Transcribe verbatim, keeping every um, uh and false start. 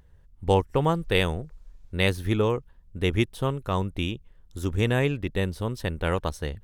বৰ্তমান তেওঁ নেচভিলৰ Davidson county juvenile detention চেণ্টাৰত আছে।